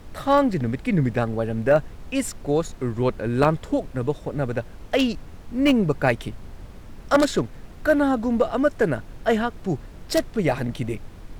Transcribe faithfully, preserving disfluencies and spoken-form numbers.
ꯊꯥꯡꯖ ꯅꯨꯃꯤꯠꯀꯤ ꯅꯨꯃꯤꯗꯥꯡ ꯋꯥꯏꯔꯝꯗ ꯏꯁ ꯀꯣꯁꯠ ꯔꯣꯗ ꯂꯥꯟꯊꯣꯛꯅꯕ ꯍꯣꯠꯅꯕꯗ ꯑꯩ ꯅꯤꯡꯕ ꯀꯥꯏꯈꯤ, ꯑꯃꯁꯨꯡ ꯀꯅꯥꯒꯨꯝꯕ ꯑꯃꯠꯇꯅ ꯑꯩꯍꯥꯛꯄꯨ ꯆꯠꯄ ꯌꯥꯍꯟꯈꯤꯗꯦ꯫